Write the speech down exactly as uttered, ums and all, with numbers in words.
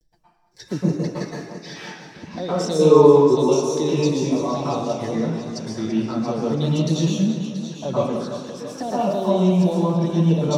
All right, so let's get into outcomes up here. It's going to be unpopular opinions edition. I'll go first. Start off calling for one opinion